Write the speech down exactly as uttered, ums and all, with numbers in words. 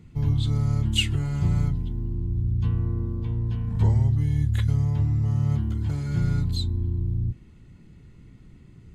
I've trapped, all become my pets.